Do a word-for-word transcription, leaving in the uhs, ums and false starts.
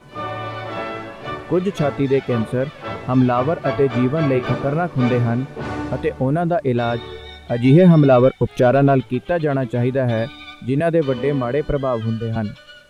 ਕੁਝ ਛਾਤੀ ਦੇ ਕੈਂਸਰ ਹਮਲਾਵਰ ਅਤੇ ਜੀਵਨ ਲਈ ਖਤਰਨਾਕ ਹੁੰਦੇ ਹਨ ਅਤੇ ਉਹਨਾਂ ਦਾ ਇਲਾਜ ਅਜਿਹੇ ਹਮਲਾਵਰ ਉਪਚਾਰਾਂ ਨਾਲ ਕੀਤਾ ਜਾਣਾ ਚਾਹੀਦਾ ਹੈ ਜਿਨ੍ਹਾਂ ਦੇ ਵੱਡੇ ਮਾੜੇ ਪ੍ਰਭਾਵ ਹੁੰਦੇ ਹਨ।